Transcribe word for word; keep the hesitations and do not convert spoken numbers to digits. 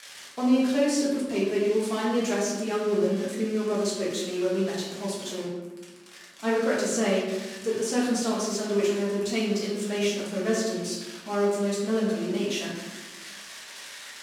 On the enclosed slip of paper you will find the address of the young woman of whom your brother spoke to me when we met at the hospital. I regret to say that the circumstances under which I have obtained information of her residence are of the most melancholy nature.